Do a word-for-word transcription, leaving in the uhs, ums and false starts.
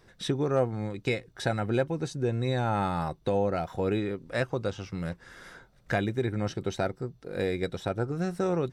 Σίγουρα, και ξαναβλέποντας την ταινία τώρα, χωρί, έχοντας ας πούμε καλύτερη γνώση για το Star Trek, ε, για το Star Trek, δεν θεωρώ ότι